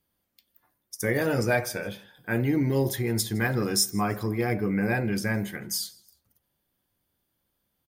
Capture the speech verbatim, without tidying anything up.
Staiano's exit and new multi-instrumentalist Michael Iago Mellender's entrance.